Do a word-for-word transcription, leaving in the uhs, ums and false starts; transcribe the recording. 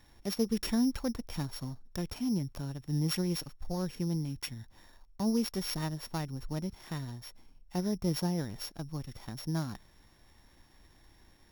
As they returned toward the castle, D'Artagnan thought of the miseries of poor human nature, always dissatisfied with what it has, ever desirous of what it has not.